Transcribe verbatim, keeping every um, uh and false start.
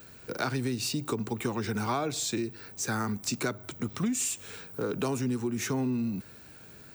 Arriver ici comme procureur général, c'est un petit cap de plus euh, dans une évolution